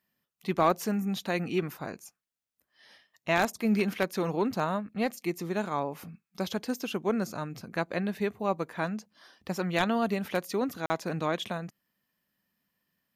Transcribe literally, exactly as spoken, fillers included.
Die Bauzinsen steigen ebenfalls. Erst ging die Inflation runter, jetzt geht sie wieder rauf. Das Statistische Bundesamt gab Ende Februar bekannt, dass im Januar die Inflationsrate in Deutschland